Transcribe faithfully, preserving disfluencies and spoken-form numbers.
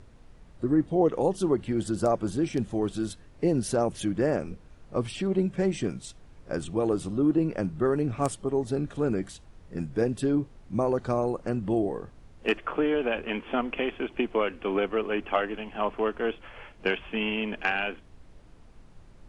The report also accuses opposition forces in South Sudan of shooting patients, as well as looting and burning hospitals and clinics in Bentiu, Malakal, and Bor. It's clear that in some cases people are deliberately targeting health workers. They're seen as